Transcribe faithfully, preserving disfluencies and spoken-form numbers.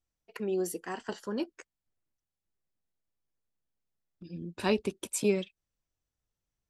ميوزك، عارفة الفونيك؟ مم، فايتك كتير.